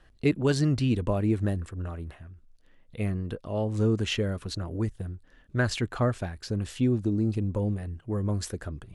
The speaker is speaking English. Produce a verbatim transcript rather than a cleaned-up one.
It was indeed a body of men from Nottingham, and although the sheriff was not with them, Master Carfax and a few of the Lincoln bowmen were amongst the company.